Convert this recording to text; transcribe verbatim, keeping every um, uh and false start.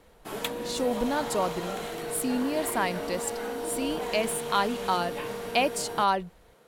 Shobhna Chaudhary, senior scientist, C S I R, H R